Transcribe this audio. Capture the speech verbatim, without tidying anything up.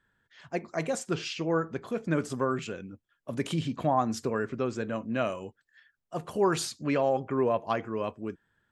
I, I guess the short, the Cliff Notes version of the Ke Huy Quan story, for those that don't know, of course, we all grew up, I grew up with